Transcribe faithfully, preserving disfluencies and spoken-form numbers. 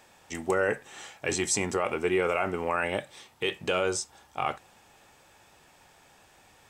you wear it, as you've seen throughout the video that I've been wearing it, it does uh,